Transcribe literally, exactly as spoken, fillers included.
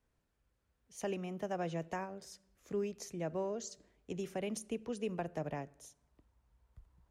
S'alimenta de vegetals, fruits, llavors i diferents tipus d'invertebrats.